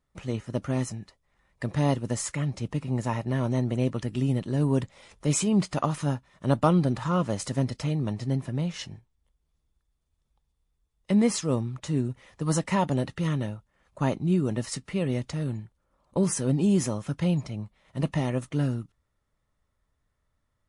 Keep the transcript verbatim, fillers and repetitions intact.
Plea for the present. Compared with the scanty pickings I had now and then been able to glean at Lowood, they seemed to offer an abundant harvest of entertainment and information. In this room, too, there was a cabinet piano, quite new and of superior tone, also an easel for painting and a pair of globes.